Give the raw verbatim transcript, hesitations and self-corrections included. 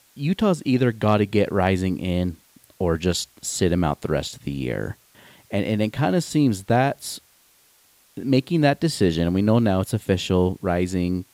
Utah's either got to get Rising in or just sit him out the rest of the year. And and it kind of seems that's making that decision, and we know now it's official, Rising